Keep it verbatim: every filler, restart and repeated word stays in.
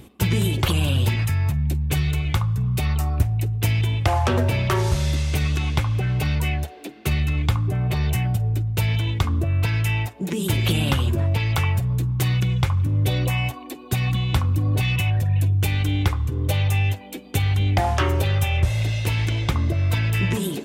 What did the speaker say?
B-Game. B-Game. B